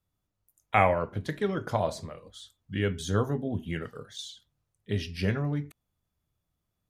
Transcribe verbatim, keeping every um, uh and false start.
Our particular cosmos, the observable universe, is generally